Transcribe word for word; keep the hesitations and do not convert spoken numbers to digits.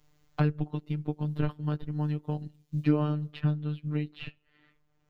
Al poco tiempo contrajo matrimonio con Joan Chandos Bridge.